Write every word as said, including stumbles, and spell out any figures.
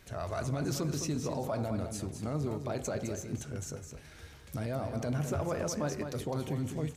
Ja, aber also man ist so ein bisschen so aufeinander zu, ne? So beidseitiges Interesse. Naja, und dann hat sie aber erstmal, das war natürlich ein